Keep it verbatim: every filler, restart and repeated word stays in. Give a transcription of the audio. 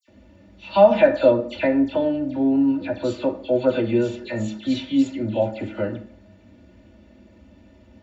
How has the plankton boom episode over the years and species involved different?